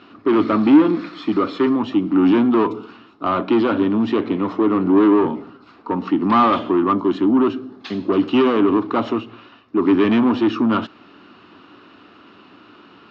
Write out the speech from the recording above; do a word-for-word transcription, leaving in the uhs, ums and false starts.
Pero también si lo hacemos incluyendo a aquellas denuncias que no fueron luego confirmadas por el Banco de Seguros, en cualquiera de los dos casos lo que tenemos es una